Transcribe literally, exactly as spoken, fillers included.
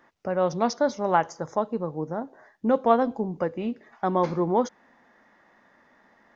Però els nostres relats de foc i beguda no poden competir amb el bromós